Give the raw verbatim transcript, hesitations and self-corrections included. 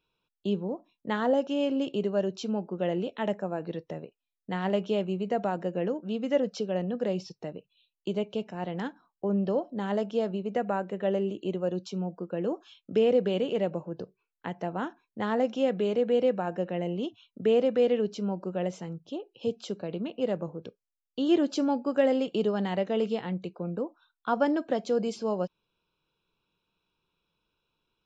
ಇವು ನಾಲಗೆಯಲ್ಲಿ ಇರುವ ರುಚಿಮೊಗ್ಗುಗಳಲ್ಲಿ ಅಡಕವಾಗಿರುತ್ತವೆ. ನಾಲಗೆಯ ವಿವಿಧ ಭಾಗಗಳು ವಿವಿಧ ರುಚಿಗಳನ್ನು ಗ್ರಹಿಸುತ್ತವೆ. ಇದಕ್ಕೆ ಕಾರಣ ಒಂದೋ ನಾಲಗೆಯ ವಿವಿಧ ಭಾಗಗಳಲ್ಲಿ ಇರುವ ರುಚಿಮೊಗ್ಗುಗಳು ಬೇರೆ ಬೇರೆ ಇರಬಹುದು, ಅಥವಾ ನಾಲಗೆಯ ಬೇರೆ ಬೇರೆ ಭಾಗಗಳಲ್ಲಿ ಬೇರೆ ಬೇರೆ ರುಚಿಮೊಗ್ಗುಗಳ ಸಂಖ್ಯೆ ಹೆಚ್ಚು ಕಡಿಮೆ ಇರಬಹುದು. ಈ ರುಚಿಮೊಗ್ಗುಗಳಲ್ಲಿ ಇರುವ ನರಗಳಿಗೆ ಅಂಟಿಕೊಂಡು ಅವನ್ನು ಪ್ರಚೋದಿಸುವ